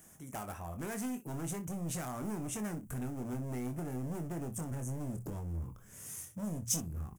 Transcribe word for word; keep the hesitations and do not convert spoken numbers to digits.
D打的好，没关系，我们先听一下啊，因为我们现在可能我们每一个人面对的状态是逆光啊，逆境啊。